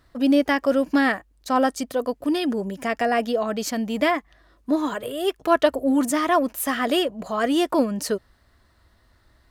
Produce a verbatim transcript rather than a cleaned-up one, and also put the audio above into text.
अभिनेताका रूपमा चलचित्रको कुनै भूमिकाका लागि अडिसन दिँदा म हरेक पटक ऊर्जा र उत्साहले भरिएको हुन्छु।